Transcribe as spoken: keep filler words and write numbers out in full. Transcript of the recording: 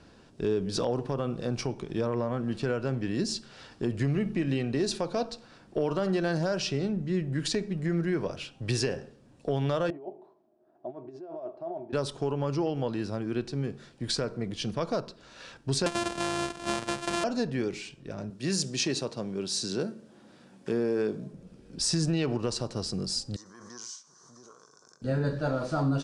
E, biz Avrupa'dan en çok yararlanan ülkelerden biriyiz. E, gümrük birliğindeyiz fakat oradan gelen her şeyin bir yüksek bir gümrüğü var bize. Onlara yok ama bize var. Tamam, biraz korumacı olmalıyız hani üretimi yükseltmek için fakat bu sefer de diyor yani biz bir şey satamıyoruz size. Ee, siz niye burada satasınız gibi bir, bir devletler arası anlaşma